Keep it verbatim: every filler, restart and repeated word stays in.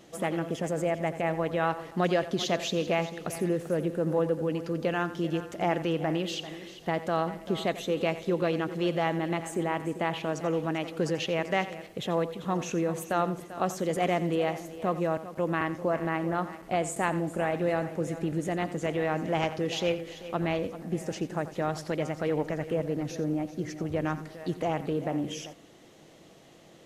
országnak is az az érdeke, hogy a magyar kisebbségek a szülőföldjükön boldogulni tudjanak, így itt Erdélyben is. Tehát a kisebbségek jogainak védelme, megszilárdítása az valóban egy közös érdek, és ahogy hangsúlyoztam, az, hogy az er em dé es tagja a román kormánynak, ez számunkra egy olyan pozitív üzenet, ez egy olyan lehetőség, amely biztosíthatja azt, hogy ezek a jogok ezek érvényesülni is tudjanak itt Erdélyben is.